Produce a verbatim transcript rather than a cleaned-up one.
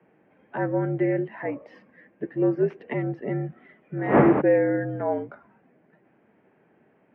Avondale Heights. The closest ends in Maribyrnong.